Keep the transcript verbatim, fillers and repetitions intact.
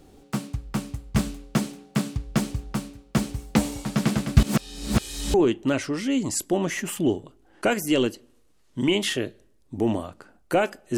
Строить нашу жизнь с помощью слова. Как сделать меньше бумаг? Как